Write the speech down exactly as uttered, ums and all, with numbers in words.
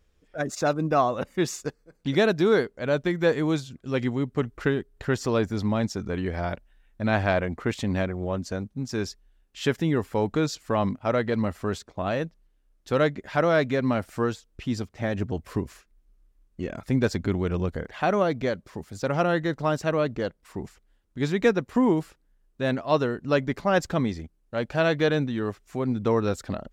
At seven dollars. You got to do it. And I think that it was like if we put crystallize this mindset that you had and I had and Christian had in one sentence is shifting your focus from how do I get my first client to how do I, how do I get my first piece of tangible proof? Yeah, I think that's a good way to look at it. How do I get proof? Instead of how do I get clients, how do I get proof? Because if you get the proof, then other, like the clients come easy, right? Kind of get into your foot in the door. That's kind of